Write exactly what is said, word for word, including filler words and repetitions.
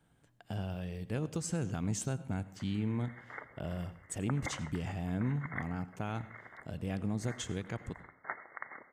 Jde o to se zamyslet nad tím celým příběhem. Ona ta diagnóza člověka